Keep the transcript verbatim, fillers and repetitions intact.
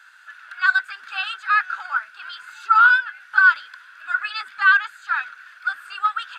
Now let's engage our core. Give me strong body. Marina's bow to stern. Let's see what we can